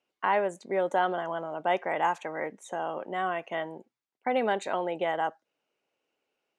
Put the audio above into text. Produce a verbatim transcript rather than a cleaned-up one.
I was real dumb and I went on a bike ride afterwards, so now I can pretty much only get up